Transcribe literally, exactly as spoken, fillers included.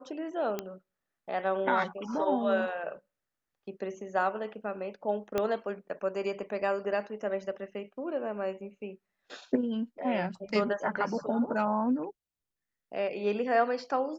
utilizando. Era uma Ai, que bom. pessoa que precisava do equipamento, comprou, né? pod- Poderia ter pegado gratuitamente da prefeitura, né? Mas enfim, Sim, é, comprou teve, dessa acabou pessoa. comprando. É, e ele realmente está